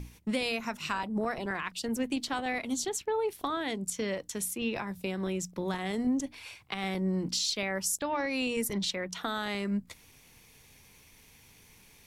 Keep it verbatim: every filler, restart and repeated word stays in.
they have had more interactions with each other. And it's just really fun to, to see our families blend and share stories and share time.